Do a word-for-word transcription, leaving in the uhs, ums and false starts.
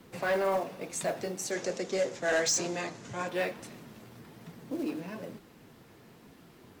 Final acceptance certificate for our C MAC project. Ooh, you have it.